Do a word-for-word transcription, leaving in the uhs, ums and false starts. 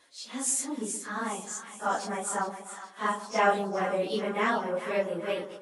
She has so nice eyes, I thought to myself, half doubting whether even now I would fairly wake.